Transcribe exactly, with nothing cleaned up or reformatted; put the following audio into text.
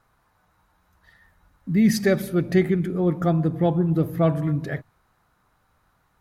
These steps were taken to overcome the problems of fraudulent activity.